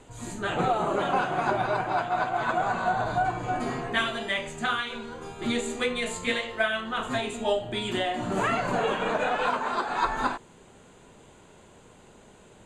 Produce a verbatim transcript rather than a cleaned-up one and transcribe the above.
Now the next time that you swing your skillet round, my face won't be there.